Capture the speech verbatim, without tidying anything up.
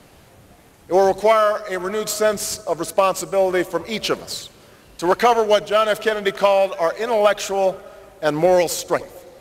It will require a renewed sense of responsibility from each of us to recover what John F. Kennedy called our intellectual and moral strength.